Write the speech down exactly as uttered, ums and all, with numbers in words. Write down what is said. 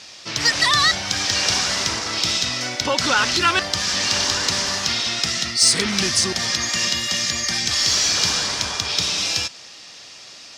僕は諦め殲滅を